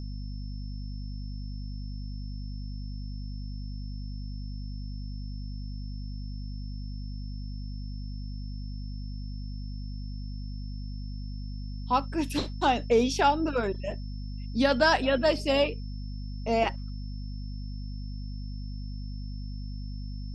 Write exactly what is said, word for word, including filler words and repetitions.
Hakikaten Eyşan da öyle. Ya da ya da şey e,